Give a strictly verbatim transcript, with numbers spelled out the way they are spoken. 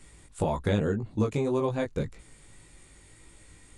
Falk entered, looking a little hectic.